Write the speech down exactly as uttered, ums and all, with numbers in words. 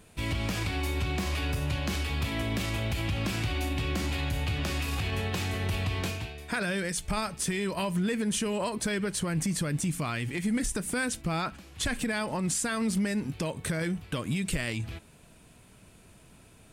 Hello, it's part two of Livenshaw October twenty twenty-five. If you missed the first part, check it out on soundsmint dot co dot uk.